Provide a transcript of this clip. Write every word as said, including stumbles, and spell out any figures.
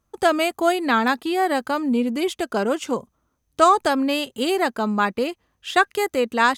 જો તમે કોઈ નાણાકીય રકમ નિર્દિષ્ટ કરો છો, તો તમને એ રકમ માટે શક્ય તેટલા